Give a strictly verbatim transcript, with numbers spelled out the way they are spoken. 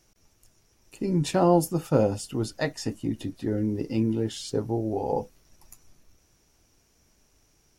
King Charles the First was executed during the English Civil War.